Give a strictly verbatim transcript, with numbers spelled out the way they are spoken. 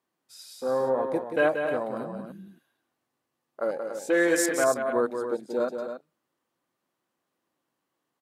So I'll get that going. Alright, serious amount of work has been done.